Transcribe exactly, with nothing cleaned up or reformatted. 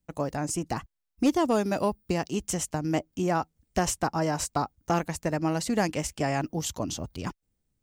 tarkoitan sitä, mitä voimme oppia itsestämme ja tästä ajasta tarkastelemalla sydänkeskiajan uskonsotia.